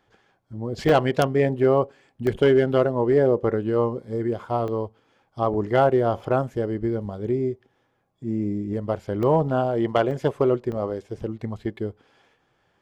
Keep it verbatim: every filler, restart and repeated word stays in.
Muy- sí, a mí también, yo, yo estoy viviendo ahora en Oviedo, pero yo he viajado a Bulgaria, a Francia, he vivido en Madrid y, y en Barcelona y en Valencia fue la última vez, es el último sitio.